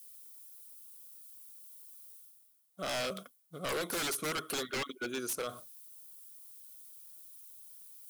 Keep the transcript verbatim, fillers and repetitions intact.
اه. آه، ممكن السنوركلينج برضه لذيذ الصراحة.